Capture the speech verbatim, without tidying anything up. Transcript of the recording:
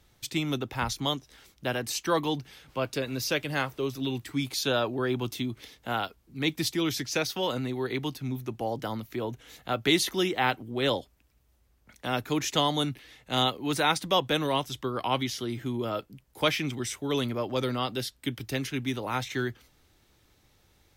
team of the past month that had struggled, but uh, in the second half, those little tweaks uh, were able to uh, make the Steelers successful, and they were able to move the ball down the field uh, basically at will. Uh, Coach Tomlin uh, was asked about Ben Roethlisberger, obviously, who uh, questions were swirling about whether or not this could potentially be the last year